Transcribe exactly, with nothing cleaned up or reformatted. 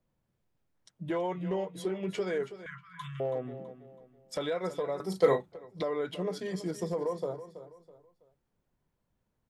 Yo no soy mucho de como, salir a restaurantes, pero la verdad, aún así sí está sabrosa.